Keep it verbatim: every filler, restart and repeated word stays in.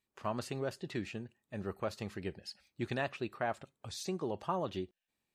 promising restitution and requesting forgiveness. You can actually craft a single apology